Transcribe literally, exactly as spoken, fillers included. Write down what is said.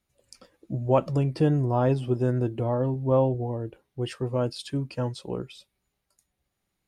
Watlington lies within the Darwell ward, which provides two councillors.